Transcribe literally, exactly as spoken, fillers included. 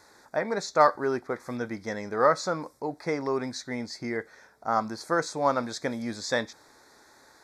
I'm going to start really quick from the beginning. There are some okay loading screens here. Um, this first one I'm just going to use essentially